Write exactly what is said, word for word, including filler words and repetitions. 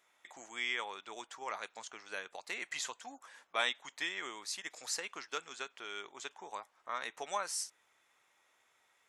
découvrir de retour la réponse que je vous avais apportée, et puis surtout bah, écouter aussi les conseils que je donne aux autres, aux autres coureurs. Hein. Et pour moi,